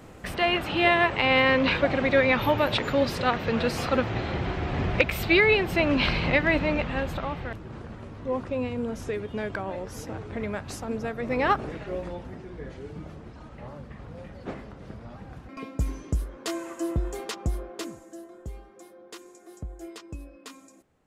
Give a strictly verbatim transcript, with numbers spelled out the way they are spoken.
Next day is here and we're going to be doing a whole bunch of cool stuff and just sort of experiencing everything it has to offer. Walking aimlessly with no goals, that pretty much sums everything up.